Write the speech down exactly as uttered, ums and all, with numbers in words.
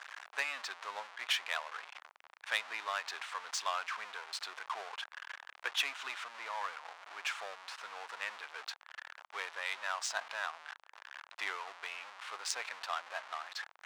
They entered the long picture gallery, faintly lighted from its large windows to the court, but chiefly from the oriel which formed the northern end of it, where they now sat down, the Earl being, for the second time that night,